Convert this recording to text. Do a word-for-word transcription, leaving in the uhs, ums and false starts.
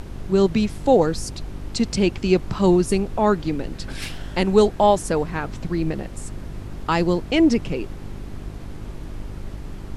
will be forced to take the opposing argument and will also have three minutes. I will indicate